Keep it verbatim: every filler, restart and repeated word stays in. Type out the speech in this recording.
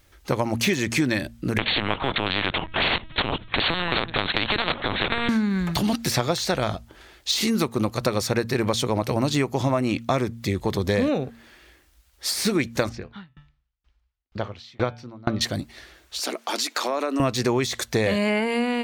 だからもうきゅうじゅうきゅうねんの歴史に幕を閉じるとと思ってショックだったんですけど行けなかったんですよ、うん、と思って探したら親族の方がされてる場所がまた同じ横浜にあるっていうことですぐ行ったんですよ、はい、だからしがつの何日かにそしたら味変わらぬ味で美味しくて、えー